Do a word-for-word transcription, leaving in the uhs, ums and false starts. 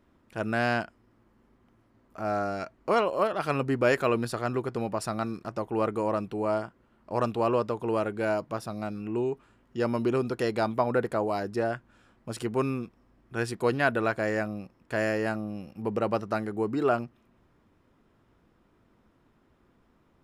Karena uh, well, well akan lebih baik kalau misalkan lu ketemu pasangan atau keluarga orang tua, orang tua lu atau keluarga pasangan lu yang memilih untuk kayak gampang udah di K W A aja. Meskipun resikonya adalah kayak yang kayak yang beberapa tetangga gue bilang,